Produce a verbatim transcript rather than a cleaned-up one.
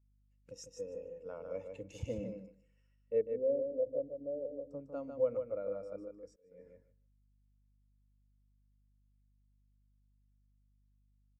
este, la verdad es que bien, eh, bien no, son, no, no son tan buenos para la salud que se diga.